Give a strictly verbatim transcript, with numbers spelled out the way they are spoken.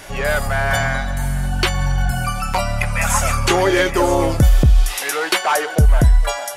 Yeah, man. Doe je doen. Je leuk taai voor mij.